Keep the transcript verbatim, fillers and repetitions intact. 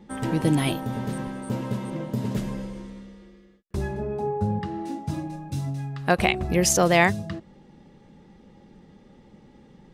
through the night. Okay, you're still there?